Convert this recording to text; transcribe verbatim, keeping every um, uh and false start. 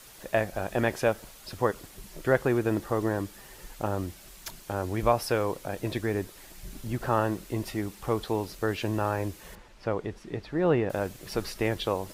uh, M X F support directly within the program. Um, uh, we've also uh, integrated Yukon into Pro Tools version nine, so it's it's really a substantial